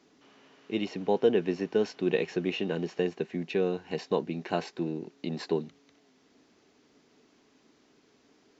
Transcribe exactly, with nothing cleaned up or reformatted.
IT is important that visitors to the exhibition understands the future has not been cast to in stone